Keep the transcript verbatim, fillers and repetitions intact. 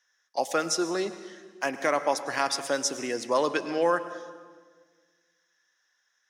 offensively, and Carapaz perhaps offensively as well a bit more.